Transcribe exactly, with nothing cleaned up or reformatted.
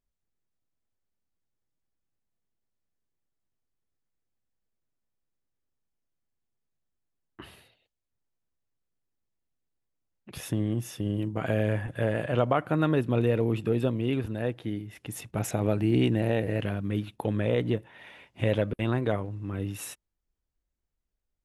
Sim, sim, ba- é, é, era bacana mesmo, ali eram os dois amigos, né, que, que se passava ali, né, era meio de comédia, era bem legal, mas